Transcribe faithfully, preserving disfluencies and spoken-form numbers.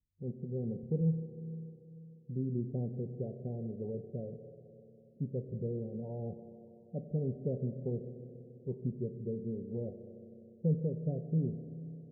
Instagram and Twitter. b d concepts dot com is the website. Keep up to date on all upcoming stuff, and of course, we'll keep you up to date here as well. Sunset Tattoo.